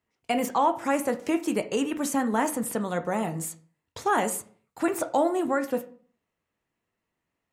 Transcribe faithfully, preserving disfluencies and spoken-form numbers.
And it's all priced at fifty to eighty percent less than similar brands. Plus, Quince only works with